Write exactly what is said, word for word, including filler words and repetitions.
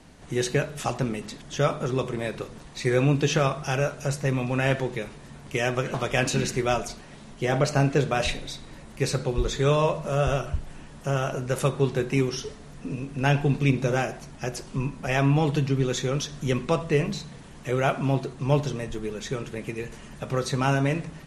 i és que falten metges. Això és el primer de tot. Si damunt això ara estem en una època que hi ha vacances estivals, que hi ha bastantes baixes, que la població eh, eh, de facultatius anant complint edat, hi ha moltes jubilacions i en poc temps hi haurà molt, moltes més jubilacions. Ben que dir, aproximadament